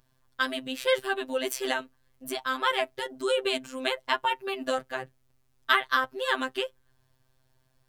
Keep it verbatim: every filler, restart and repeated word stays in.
আমি বিশেষভাবে বলেছিলাম যে আমার একটা দুই বেডরুমের অ্যাপার্টমেন্ট দরকার, আর আপনি আমাকে